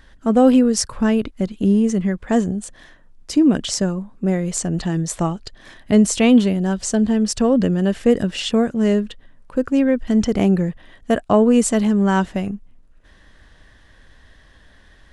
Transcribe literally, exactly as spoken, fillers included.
although he was quite at ease in her presence, too much so, Mary sometimes thought, and strangely enough sometimes told him in a fit of short-lived, quickly repented anger that always set him laughing.